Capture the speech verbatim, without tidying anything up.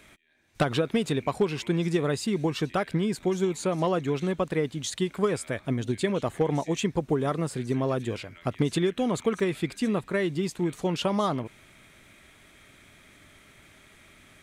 Также отметили, похоже, что нигде в России больше так не используются молодежные патриотические квесты, а между тем эта форма очень популярна среди молодежи. Отметили и то, насколько эффективно в крае действует фонд шаманов.